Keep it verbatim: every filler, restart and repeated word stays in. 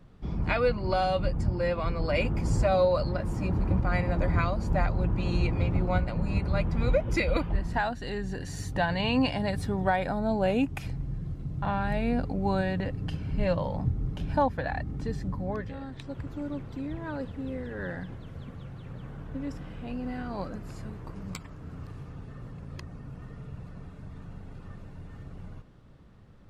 I would love to live on the lake, so let's see if we can find another house that would be maybe one that we'd like to move into. This house is stunning and it's right on the lake. I would kill, kill for that. Just gorgeous. Gosh, look at the little deer out here. They're just hanging out. That's so cool.